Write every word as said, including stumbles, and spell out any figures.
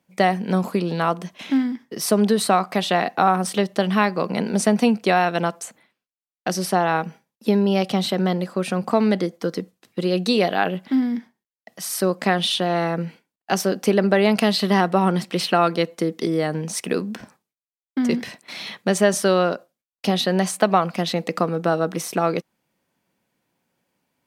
inte någon skillnad. Mm. Som du sa, kanske, ja, han slutar den här gången. Men sen tänkte jag även att, alltså så här, ju mer kanske människor som kommer dit och typ reagerar, mm. så kanske, alltså till en början kanske det här barnet blir slaget typ i en skrubb. Mm. Typ. Men sen så kanske nästa barn kanske inte kommer behöva bli slaget.